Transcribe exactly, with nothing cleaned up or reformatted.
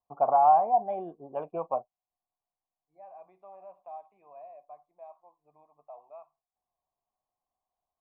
कर रहा है या नहीं लड़कियों पर? यार अभी तो मेरा स्टार्ट ही हुआ है, बाकी मैं आपको जरूर बताऊंगा।